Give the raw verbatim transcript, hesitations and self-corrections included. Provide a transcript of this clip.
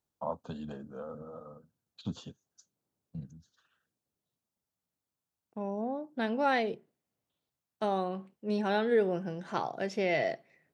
啊这一类的事情。嗯，哦，难怪，呃，你好像日文很好，而且